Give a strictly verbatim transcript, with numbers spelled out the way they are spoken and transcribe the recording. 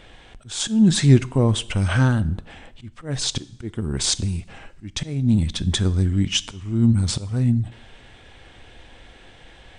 As soon as he had grasped her hand, he pressed it vigorously, retaining it until they reached the Rue Mazarine.